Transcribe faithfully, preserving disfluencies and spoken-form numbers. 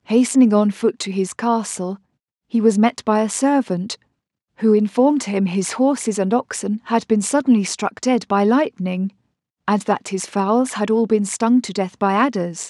Hastening on foot to his castle, he was met by a servant, who informed him his horses and oxen had been suddenly struck dead by lightning, and that his fowls had all been stung to death by adders.